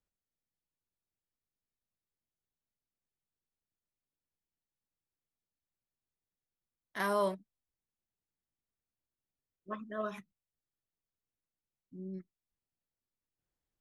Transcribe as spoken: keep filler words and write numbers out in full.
اهو. واحدة واحدة. مم.